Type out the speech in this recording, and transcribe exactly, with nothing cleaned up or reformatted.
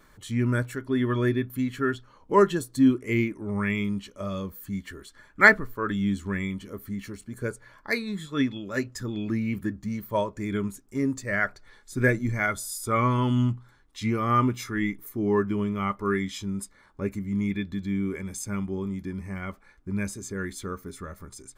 geometrically related features, or just do a range of features. And I prefer to use range of features because I usually like to leave the default datums intact so that you have some geometry for doing operations, like if you needed to do an assemble and you didn't have the necessary surface references.